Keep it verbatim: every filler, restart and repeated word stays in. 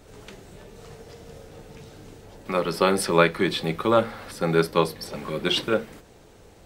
Dobro, zovem se Lajković Nikola, sedamdeset osme sam godište.